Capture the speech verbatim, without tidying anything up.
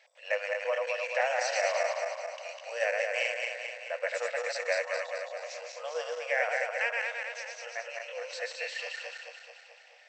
la virtud humildad hacia puede hacer la persona que se queda con no debe llegar a frenar el servicio.